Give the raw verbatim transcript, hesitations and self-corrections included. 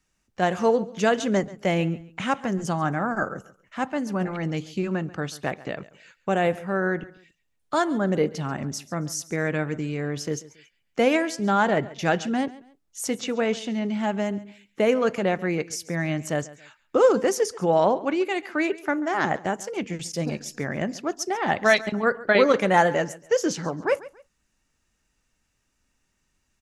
that whole judgment thing happens on earth, happens when we're in the human perspective. What I've heard unlimited times from Spirit over the years is there's not a judgment situation in heaven. They look at every experience as, ooh, this is cool. What are you going to create from that? That's an interesting experience. What's next? Right. And we're, right. we're looking at it as, this is horrific.